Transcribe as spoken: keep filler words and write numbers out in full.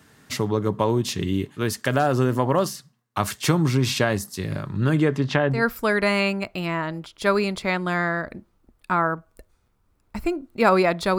благополучия. И, то есть, когда задают вопрос, а в чем же счастье? Многие отвечают... They're flirting, and Joey and Chandler are... I think... Oh, yeah, Joey